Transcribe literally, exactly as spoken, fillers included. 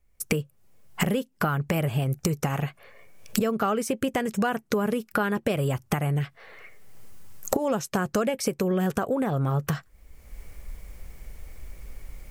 rikkaan perheen tytär, jonka olisi pitänyt varttua rikkaana perijättärenä. Kuulostaa todeksi tulleelta unelmalta.